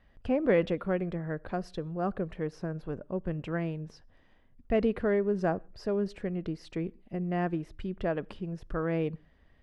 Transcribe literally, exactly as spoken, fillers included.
Cambridge, according to her custom, welcomed her sons with open drains. Betty Curry was up, so was Trinity Street, and navvies peeped out of King's Parade.